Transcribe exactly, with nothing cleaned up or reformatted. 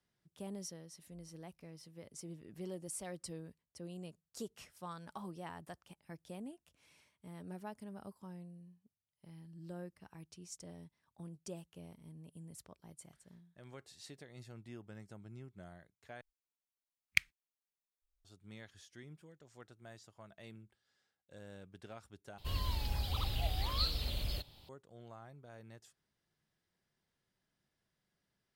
kennen ze, ze vinden ze lekker. Ze, ze willen de serotonine kick van, oh ja, dat herken ik. Uh, maar waar kunnen we ook gewoon uh, leuke artiesten ontdekken en in de spotlight zetten. En wordt, zit er in zo'n deal, ben ik dan benieuwd naar, krijg als het meer gestreamd wordt, of wordt het meestal gewoon één uh, bedrag betaald wordt online bij Netflix?